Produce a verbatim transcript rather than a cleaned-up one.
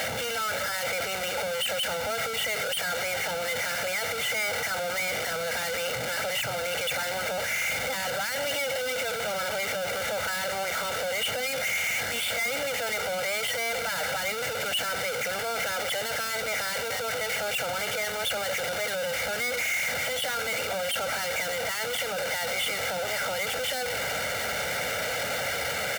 ایران اردبیل نیز چهار میشه، دوشنبه زمان تقویت میشه، تمام زمان غربی نقل شمالی کشورمون رو در بر میگیره. بدونید که روزنامه‌های زاگرس و غرب و اینها بارش داریم. بیشترین میزان بارش بعد برای روز دوشنبه جنوب آذربایجان غربی، غرب کردستان، شمال کرمانشاه و جنوب لرستان. سه شنبه دیگه بارش‌ها پراکنده‌تر میشه و به تدریج این ساحل خارج میشن.